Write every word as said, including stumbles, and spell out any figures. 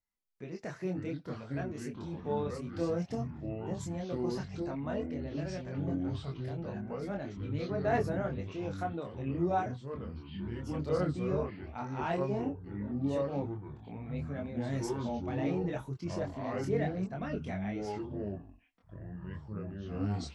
Pero esta gente, con los grandes equipos y todo esto, está enseñando cosas que están mal, que a la larga terminan perjudicando a las personas. Y me di cuenta de eso, ¿no? Le estoy dejando el lugar, en cierto sentido, a alguien, yo como, como me dijo un amigo una vez, como paladín de la justicia financiera, está mal que haga eso. Como me dijo un amigo una vez.